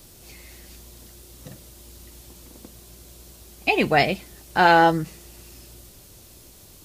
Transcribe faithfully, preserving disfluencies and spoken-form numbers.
Anyway, um,